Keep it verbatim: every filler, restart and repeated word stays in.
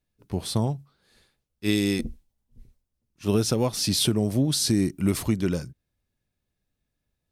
pour cent. Et je voudrais savoir si, selon vous, c'est le fruit de la